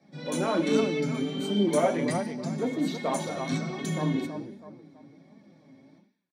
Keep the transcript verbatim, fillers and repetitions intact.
Well, now you, you see me riding. Let me stop that.